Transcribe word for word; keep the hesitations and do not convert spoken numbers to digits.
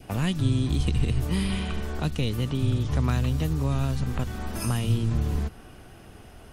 lagi. Oke, jadi kemarin kan gua sempat main